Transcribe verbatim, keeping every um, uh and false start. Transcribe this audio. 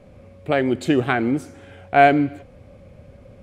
playing with two hands. Um,